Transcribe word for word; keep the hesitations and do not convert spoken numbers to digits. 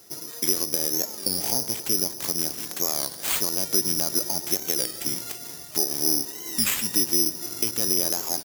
Les rebelles ont remporté leur première victoire sur l'abominable Empire Galactique. Pour vous, I C T V est allé à la rencontre.